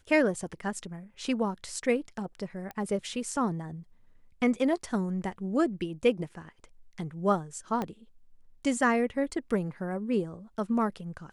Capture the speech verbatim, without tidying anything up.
Careless of the customer, she walked straight up to her as if she saw none, and in a tone that would be dignified, and was haughty, desired her to bring her a reel of marking cotton.